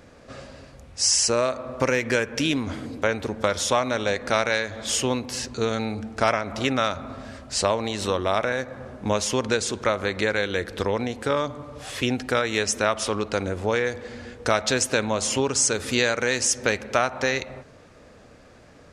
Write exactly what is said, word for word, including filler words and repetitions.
să pregătim pentru persoanele care sunt în carantină sau în izolare măsuri de supraveghere electronică, fiindcă este absolută nevoie ca aceste măsuri să fie respectate